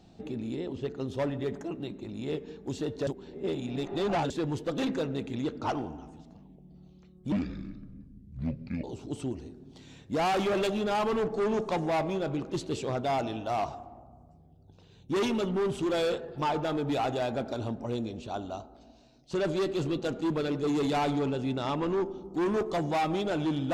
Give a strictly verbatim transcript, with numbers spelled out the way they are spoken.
के लिए, उसे कंसोलिडेट करने के लिए, उसे लेना, उसे मुस्तकिल करने के लिए कानून नाफिज करो। ये उसूल है। या अय्युहल्लज़ीना आमनू कूनू क़व्वामीना बिल-क़िस्त शुहदा लिल्लाह। यही मज़मून सूरह माइदा में भी आ जाएगा, कल हम पढ़ेंगे इंशाअल्लाह। सिर्फ ये कि इसमें तरतीब बदल गई है। या अय्युहल्लज़ीना आमनू कूनू क़व्वामीना लिल्लाह।